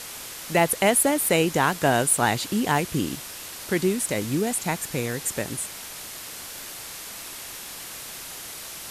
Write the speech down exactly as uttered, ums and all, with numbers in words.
That's ssa.gov slash EIP. Produced at U S taxpayer expense.